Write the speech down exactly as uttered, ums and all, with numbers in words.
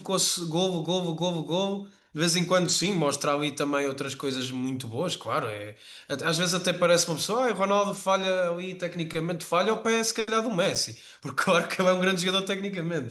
fosse golo, golo, golo, golo. De vez em quando sim, mostra ali também outras coisas muito boas, claro. É, às vezes até parece uma pessoa, ah, o Ronaldo falha ali tecnicamente, falha ao pé se calhar do Messi, porque claro que ele é um grande jogador tecnicamente.